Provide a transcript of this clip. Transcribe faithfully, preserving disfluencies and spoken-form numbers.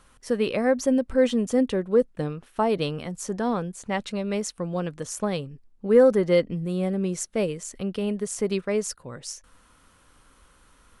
So the Arabs and the Persians entered with them, fighting, and Sidon, snatching a mace from one of the slain, wielded it in the enemy's face and gained the city racecourse.